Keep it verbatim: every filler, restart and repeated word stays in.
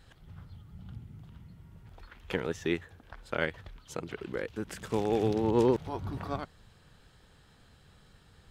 Can't really see. Sorry. Sun's really bright. It's cold. Oh, cool car.